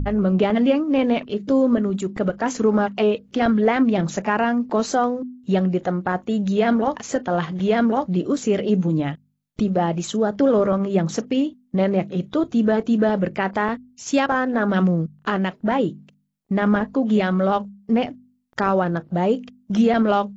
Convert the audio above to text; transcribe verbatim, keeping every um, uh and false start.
dan menggandeng nenek itu menuju ke bekas rumah E Kiam Lam yang sekarang kosong, yang ditempati Giam Lok setelah Giam Lok diusir ibunya. Tiba di suatu lorong yang sepi, nenek itu tiba-tiba berkata, "Siapa namamu, anak baik?" "Namaku Giam Lok, Nek." "Kau anak baik, Giam Lok?"